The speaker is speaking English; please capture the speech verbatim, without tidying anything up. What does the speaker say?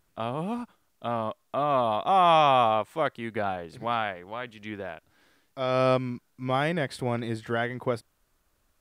Oh, oh, oh, oh, fuck you guys. Why? Why'd you do that? Um, my next one is Dragon Quest